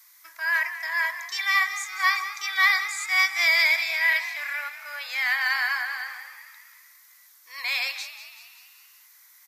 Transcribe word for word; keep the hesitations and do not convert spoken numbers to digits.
Partat kilencvenkilencszer derjes rokoját. Még